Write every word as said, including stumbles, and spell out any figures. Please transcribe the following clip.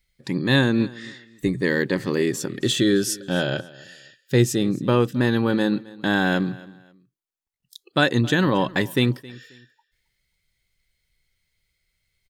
men. I think there are definitely some issues uh, facing both men and women. Um, but in general, I think